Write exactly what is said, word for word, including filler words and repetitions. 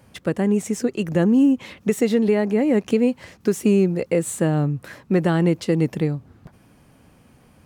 ਪਤਾ ਨਹੀਂ ਸੀ, ਸੋ ਇੱਕਦਮ ਹੀ ਡਿਸੀਜਨ ਲਿਆ ਗਿਆ ਜਾਂ ਕਿਵੇਂ ਤੁਸੀਂ ਇਸ ਮੈਦਾਨ ਵਿੱਚ ਨਿਤਰੇ ਹੋ?